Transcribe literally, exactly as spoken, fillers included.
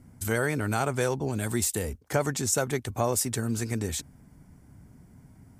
Variant are not available in every state. Coverage is subject to policy terms and conditions.